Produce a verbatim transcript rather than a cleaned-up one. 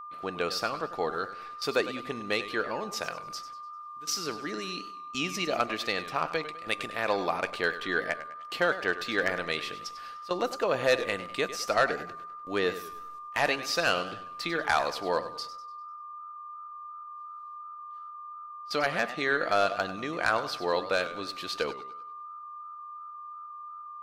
Windows Sound Recorder so that you can make your own sounds. This is a really easy to understand topic, and it can add a lot of character to your, character to your animations. So let's go ahead and get started with adding sound to your Alice worlds. So I have here a, a new Alice world that was just opened.